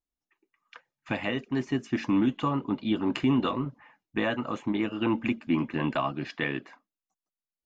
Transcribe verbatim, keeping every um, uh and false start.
Verhältnisse zwischen Müttern und ihren Kindern werden aus mehreren Blickwinkeln dargestellt.